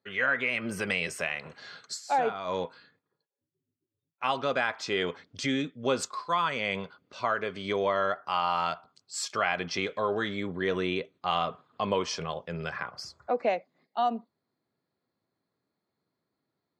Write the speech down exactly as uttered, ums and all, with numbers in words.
Your game's amazing. So right. I'll go back to, do was crying part of your uh, strategy, or were you really uh, emotional in the house? Okay. Um,